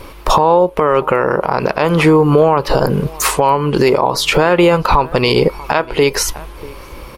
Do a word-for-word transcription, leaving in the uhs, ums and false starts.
Paul Berger and Andrew Morton formed the Australian company Applix.